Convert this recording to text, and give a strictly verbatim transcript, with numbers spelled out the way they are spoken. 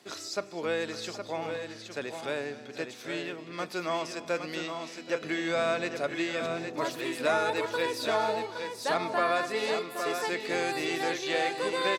Ça pourrait les surprendre, ça les ferait peut-être fuir. Maintenant c'est admis, y a plus à l'établir. Moi je vise la dépression, ça me parasite. Si c'est que dit le GIEC.